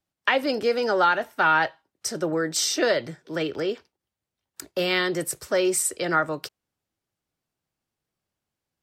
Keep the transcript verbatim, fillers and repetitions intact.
I've been giving a lot of thought to the word should lately and its place in our vocabulary.